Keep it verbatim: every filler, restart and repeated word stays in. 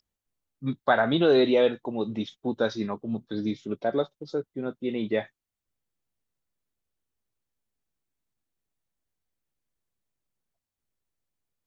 Para mí no debería haber como disputas, sino como pues disfrutar las cosas que uno tiene y ya.